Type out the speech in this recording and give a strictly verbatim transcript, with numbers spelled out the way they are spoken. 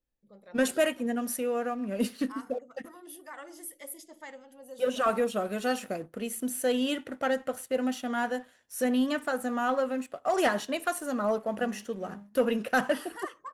Encontramos Mas aqui. espera que ainda não me saiu o Euromilhões. Ah, então então vamos jogar. Hoje é sexta-feira, vamos fazer Eu jogo, jogar. eu jogo, eu já joguei. Por isso, se me sair, prepara-te para receber uma chamada. Susaninha, faz a mala, vamos para. Aliás, nem faças a mala, compramos tudo lá. Estou a brincar.